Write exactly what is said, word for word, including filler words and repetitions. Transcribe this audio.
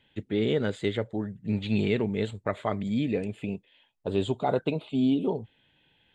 de pena, seja por em dinheiro mesmo para a família, enfim. Às vezes o cara tem filho.